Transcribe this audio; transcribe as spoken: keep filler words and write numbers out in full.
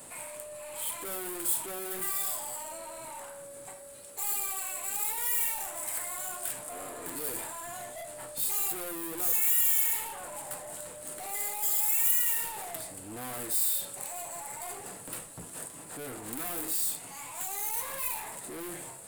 Stir, stir. Oh yeah. Stir it up. Nice. Very nice. Okay.